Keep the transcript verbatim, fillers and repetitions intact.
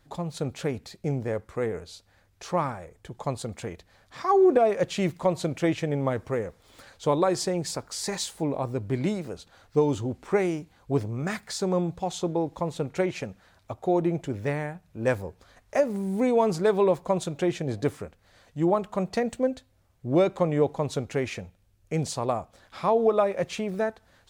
concentrate in their prayers. Try to concentrate. How would I achieve concentration in my prayer? So Allah is saying successful are the believers, those who pray with maximum possible concentration according to their level. Everyone's level of concentration is different. You want contentment? Work on your concentration in salah. How will I achieve that?